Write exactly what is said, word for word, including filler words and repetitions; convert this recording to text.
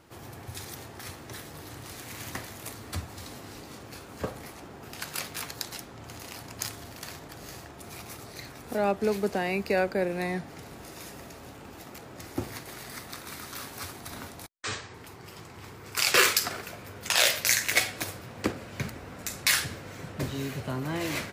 और आप लोग बताएं क्या कर रहे हैं। जी बताना है।